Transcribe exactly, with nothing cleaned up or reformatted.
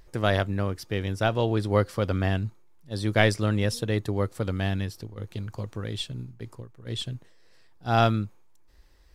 I have no experience. I've always worked for the man. As you guys learned yesterday, to work for the man is to work in corporation, big corporation. Um,